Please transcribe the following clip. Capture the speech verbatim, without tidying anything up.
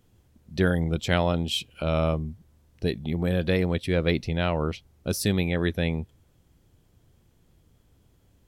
during the challenge um, that you win a day in which you have eighteen hours, assuming everything